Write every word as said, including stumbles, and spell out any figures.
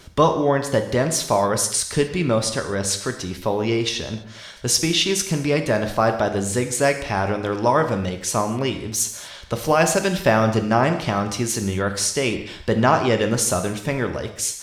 but warns that dense forests could be most at risk for defoliation. The species can be identified by the zigzag pattern their larva makes on leaves. The flies have been found in nine counties in New York State, but not yet in the Southern Finger Lakes.